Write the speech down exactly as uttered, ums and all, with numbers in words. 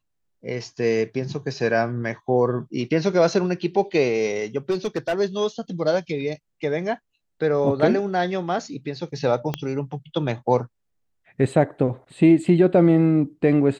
Este, pienso que será mejor y pienso que va a ser un equipo que yo pienso que tal vez no esta temporada que, vie- que venga, pero ¿Ok? dale un año más y pienso que se va a construir un poquito mejor. Exacto. Sí, sí, yo también tengo